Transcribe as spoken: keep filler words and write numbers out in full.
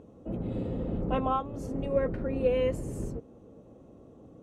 My mom's newer Prius.